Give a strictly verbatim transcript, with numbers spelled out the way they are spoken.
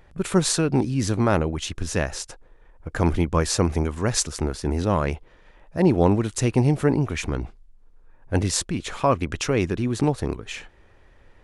but for a certain ease of manner which he possessed, accompanied by something of restlessness in his eye, any one would have taken him for an Englishman, and his speech hardly betrayed that he was not English.